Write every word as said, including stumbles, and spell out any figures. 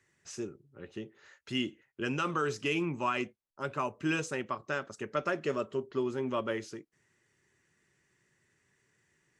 Facile, OK? Puis le numbers game va être encore plus important parce que peut-être que votre taux de closing va baisser.